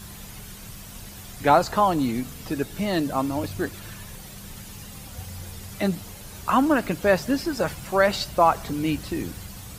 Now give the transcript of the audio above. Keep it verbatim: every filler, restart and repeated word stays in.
God is calling you to depend on the Holy Spirit. And I'm going to confess, this is a fresh thought to me too.